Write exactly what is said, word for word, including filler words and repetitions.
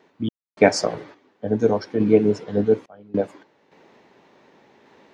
Bjorn Kasson, another Australian, is another fine left.